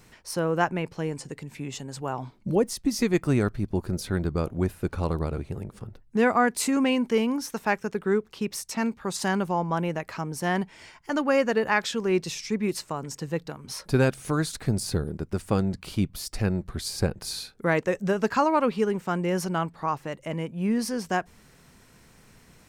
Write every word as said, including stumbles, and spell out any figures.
So that may play into the confusion as well. What specifically are people concerned about with the Colorado Healing Fund? There are two main things. The fact that the group keeps ten percent of all money that comes in, and the way that it actually distributes funds to victims. To that first concern, that the fund keeps ten percent. Right. The, the, the Colorado Healing Fund is a nonprofit, and it uses that